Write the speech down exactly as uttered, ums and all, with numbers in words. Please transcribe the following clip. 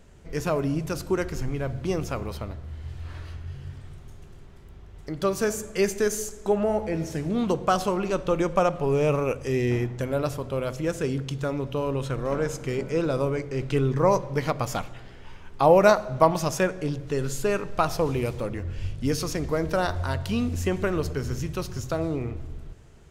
Esa orillita oscura que se mira bien sabrosona. Entonces este es como el segundo paso obligatorio para poder eh, tener las fotografías e ir quitando todos los errores que el Adobe, eh, que el RAW deja pasar. Ahora vamos a hacer el tercer paso obligatorio, y eso se encuentra aquí, siempre en los pececitos que están